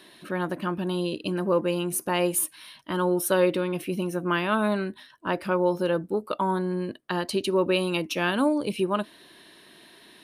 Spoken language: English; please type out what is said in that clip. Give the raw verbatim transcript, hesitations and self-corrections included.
for another company in the wellbeing space, and also doing a few things of my own. I co-authored a book on uh, teacher wellbeing, a journal. If you want to